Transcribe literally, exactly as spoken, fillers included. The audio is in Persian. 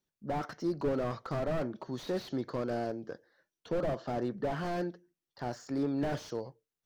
وقتی گناهکاران کوشش می‌کنند تو را فریب دهند تسلیم نشو.